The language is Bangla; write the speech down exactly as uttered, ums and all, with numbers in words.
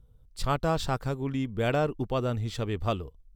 ছাঁটা শাখাগুলি বেড়ার উপাদান হিসাবে ভাল।